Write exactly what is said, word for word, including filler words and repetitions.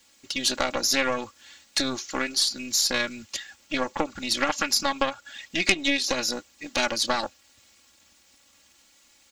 it user data zero to, for instance, um, your company's reference number. You can use that as, a, that as well.